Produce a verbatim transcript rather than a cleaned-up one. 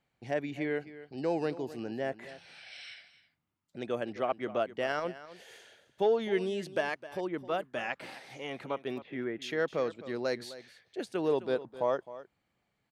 heavy here, no wrinkles in the neck. And then go ahead and drop your butt down. Pull your knees back, pull your butt back, and come up into a chair pose with your legs just a little bit apart.